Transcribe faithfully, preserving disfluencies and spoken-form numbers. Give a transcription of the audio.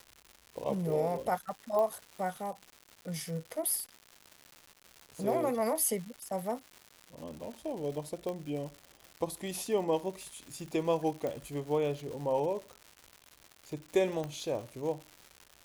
par rapport, Non, heu par rapport par rap je pense non, non, c'est non, non, c'est bon, ça va. ah, donc ça va, donc ça tombe bien. Parce qu'ici au Maroc, si tu si t'es marocain et tu veux voyager au Maroc, c'est tellement cher, tu vois.